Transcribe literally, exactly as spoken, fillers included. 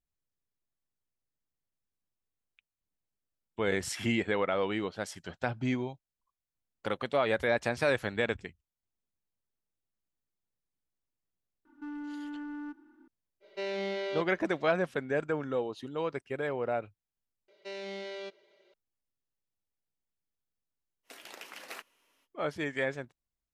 Pues sí, es devorado vivo. O sea, si tú estás vivo, creo que todavía te da chance a defenderte. ¿No crees que te puedas defender de un lobo si un lobo te quiere devorar? No, sí, tiene sentido.